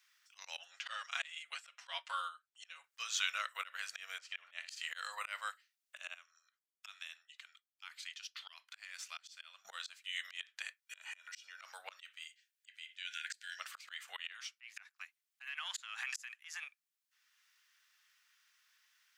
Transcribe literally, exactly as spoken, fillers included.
long term, that is with a proper, you know, Bazuna or whatever his name is, you know, next year or whatever, um, and then you can actually just drop De Gea slash sell him. Whereas if you made De Henderson your number one, you'd be you'd be doing that experiment for three, four years. Exactly. And then also Henderson isn't